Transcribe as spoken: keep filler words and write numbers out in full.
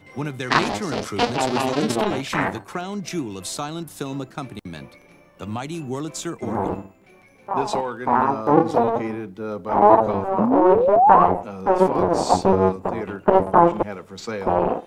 One of their major improvements was the installation of the crown jewel of silent film accompaniment, the mighty Wurlitzer organ. This organ uh, is located uh, by Mark Hoffman. Uh, the Fox uh, Theater Corporation had it for sale.